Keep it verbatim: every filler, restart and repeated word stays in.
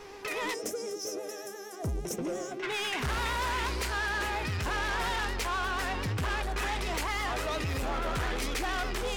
Love me hard, hard, hard, hard, harder than you have before. Love me